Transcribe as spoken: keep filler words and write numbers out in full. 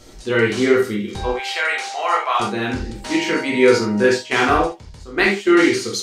that are here for you. I'll be sharing more about them in future videos on this channel, so make sure you subscribe.